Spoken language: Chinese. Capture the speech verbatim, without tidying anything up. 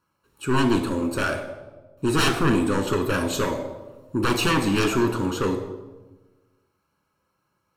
主与你同在，你在妇女中受赞颂，你的妻子耶稣同受